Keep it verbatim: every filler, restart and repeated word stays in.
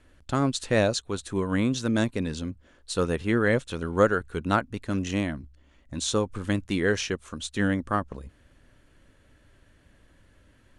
Tom's task was to arrange the mechanism so that hereafter the rudder could not become jammed, and so prevent the airship from steering properly.